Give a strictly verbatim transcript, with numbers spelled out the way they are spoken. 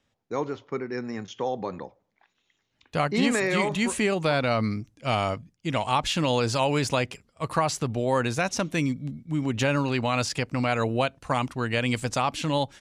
They'll just put it in the install bundle. Doc, do you, do you, do you feel that, um, uh, you know, optional is always like across the board? Is that something we would generally want to skip no matter what prompt we're getting? If it's optional,